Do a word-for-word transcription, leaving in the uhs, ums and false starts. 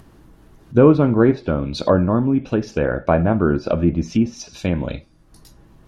Those on gravestones are normally placed there by members of the deceased's family.